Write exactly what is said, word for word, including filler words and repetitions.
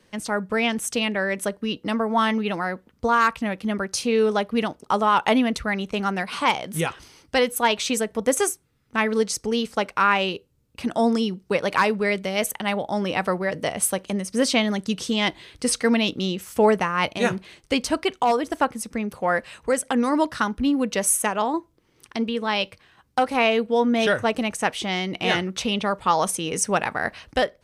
against our brand standards. Like we, number one, we don't wear black. Number two, like we don't allow anyone to wear anything on their heads. Yeah. But it's like, she's like, well, this is my religious belief. Like I can only wear, like I wear this and I will only ever wear this, like in this position. And like, you can't discriminate me for that. And yeah. they took it all the way to the fucking Supreme Court. Whereas a normal company would just settle and be like, okay, we'll make sure. like an exception and yeah. change our policies, whatever. But